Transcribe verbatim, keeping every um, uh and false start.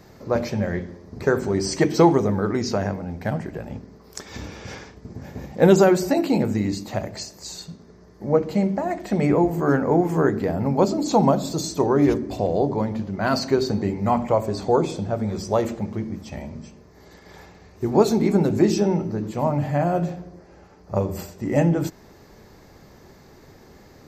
lectionary carefully skips over them, or at least I haven't encountered any. And as I was thinking of these texts, what came back to me over and over again wasn't so much the story of Paul going to Damascus and being knocked off his horse and having his life completely changed. It wasn't even the vision that John had of the end of